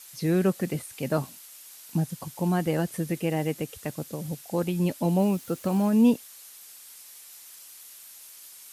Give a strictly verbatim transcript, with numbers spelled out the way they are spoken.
じゅうろくですけど、まずここまでは続けられてきたことを誇りに思うとともに、